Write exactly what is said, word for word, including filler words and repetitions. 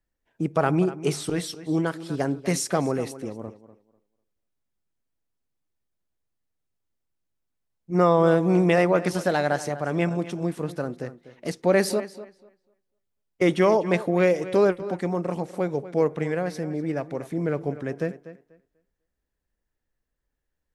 Y para mí eso es una gigantesca molestia, bro. No, a mí me da igual que esa sea la gracia. Para mí es mucho, muy frustrante. Es por eso que yo me jugué todo el Pokémon Rojo Fuego por primera vez en mi vida. Por fin me lo completé.